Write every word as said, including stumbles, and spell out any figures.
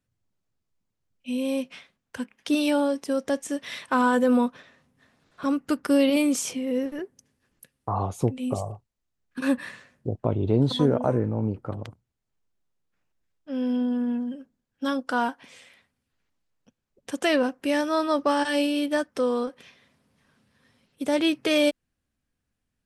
ええ、楽器を上達、ああ、でも、反復練習、ああ、そっ練習、か。やっぱり練習あるあの、のみか。うーん、なんか、例えばピアノの場合だと、左手